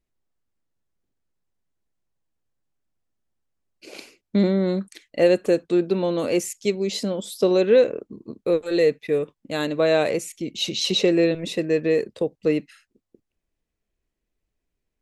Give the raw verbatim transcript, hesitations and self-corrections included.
Hmm, evet evet duydum onu. Eski bu işin ustaları öyle yapıyor. Yani bayağı eski şi- şişeleri mişeleri toplayıp.